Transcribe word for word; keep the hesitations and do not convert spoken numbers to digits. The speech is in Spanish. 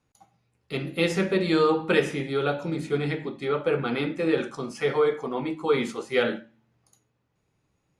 En ese período presidió la Comisión Ejecutiva Permanente del Consejo Económico y Social.